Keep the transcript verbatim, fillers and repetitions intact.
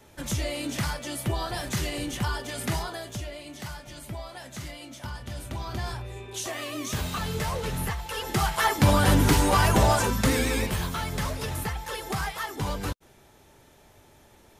Change, I just wanna change, I just wanna change, I just wanna change, I just wanna change. I know exactly what I want and who I wanna be. I know exactly why I want.